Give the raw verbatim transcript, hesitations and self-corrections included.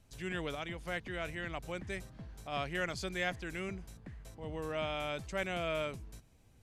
Junior with Audio Factory out here in La Puente, uh, here on a Sunday afternoon, where we're uh, trying to